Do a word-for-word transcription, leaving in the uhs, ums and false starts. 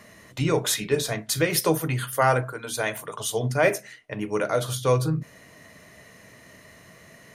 Dioxiden zijn twee stoffen die gevaarlijk kunnen zijn voor de gezondheid en die worden uitgestoten